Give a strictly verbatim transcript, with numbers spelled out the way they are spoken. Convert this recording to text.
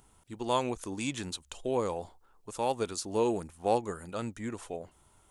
You belong with the legions of toil, with all that is low and vulgar and unbeautiful.